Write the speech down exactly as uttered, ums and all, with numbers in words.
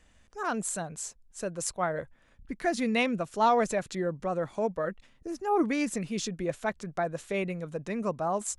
"Nonsense," said the squire. "Because you named the flowers after your brother Hobart is no reason he should be affected by the fading of the dingle bells.